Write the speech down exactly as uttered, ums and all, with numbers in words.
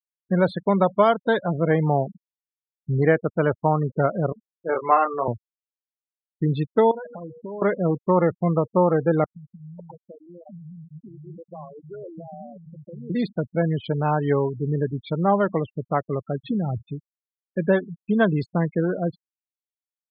Nella seconda parte avremo in diretta telefonica er- Ermanno Fingitore, autore e autore fondatore della finalista premio scenario duemiladiciannove con lo spettacolo Calcinacci ed è finalista anche al